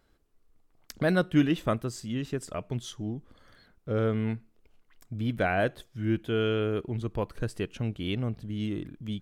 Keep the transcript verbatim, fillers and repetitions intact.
Ich meine, natürlich fantasiere ich jetzt ab und zu, ähm, wie weit würde unser Podcast jetzt schon gehen und wie, wie